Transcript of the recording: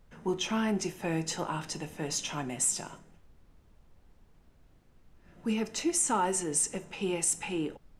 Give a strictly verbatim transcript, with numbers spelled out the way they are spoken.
We'll try and defer till after the first trimester. We have two sizes of P S P.